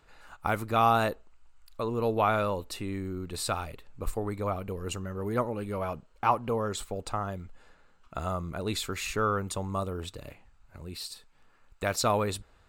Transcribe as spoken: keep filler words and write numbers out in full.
I've got a little while to decide before we go outdoors. Remember, we don't really go out outdoors full time, um, at least for sure, until Mother's Day. At least that's always